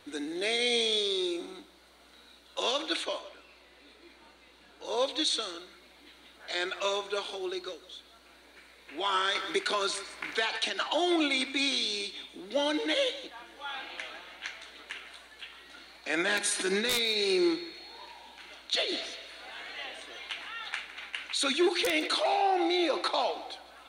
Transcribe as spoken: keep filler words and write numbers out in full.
the name of the Father, of the Son, and of the Holy Ghost. Why? Because that can only be one name. And that's the name Jesus. So you can't call me a cult